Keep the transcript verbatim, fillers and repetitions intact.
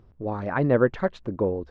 Why, I never touched the gold.